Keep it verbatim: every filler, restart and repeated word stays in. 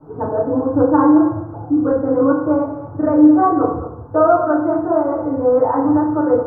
hace muchos años, y pues tenemos que revisarlo. Todo proceso debe tener algunas correcciones.